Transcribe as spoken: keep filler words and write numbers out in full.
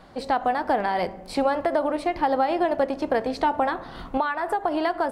प्रतिष्ठापना करणार आहेत। श्रीमंत दगडूशेठ हलवाई गणपतीची प्रतिष्ठापना मानाचा पहिला